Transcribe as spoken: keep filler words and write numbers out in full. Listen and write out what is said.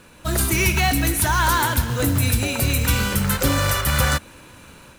Sigue pensando en ti.